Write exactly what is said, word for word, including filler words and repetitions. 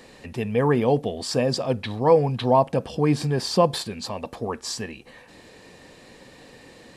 In Mariupol says a drone dropped a poisonous substance on the port city.